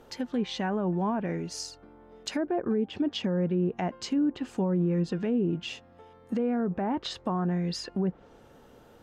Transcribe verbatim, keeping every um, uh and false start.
relatively shallow waters. Turbot reach maturity at two to four years of age. They are batch spawners with